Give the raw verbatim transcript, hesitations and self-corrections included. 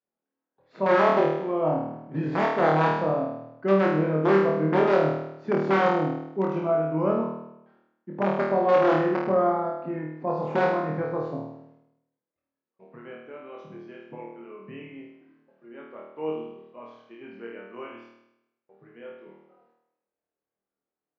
saúdo a sua visita à nossa Câmara de Vereadores na primeira sessão ordinária do ano e passo a palavra a ele para que faça a sua manifestação. Cumprimentando o nosso presidente Paulo Pedro Bing, cumprimento a todos os nossos queridos vereadores, cumprimento